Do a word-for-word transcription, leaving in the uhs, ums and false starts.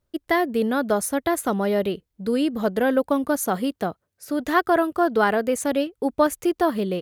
ପିତା ଦିନ ଦଶଟା ସମୟରେ ଦୁଇ ଭଦ୍ରଲୋକଙ୍କ ସହିତ ସୁଧାକରଙ୍କ ଦ୍ୱାରଦେଶରେ ଉପସ୍ଥିତ ହେଲେ ।